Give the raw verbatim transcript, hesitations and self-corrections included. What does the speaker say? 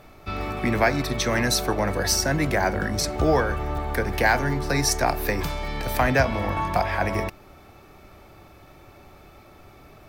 We invite you to join us for one of our Sunday gatherings or go to gathering place dot faith to find out more about how to get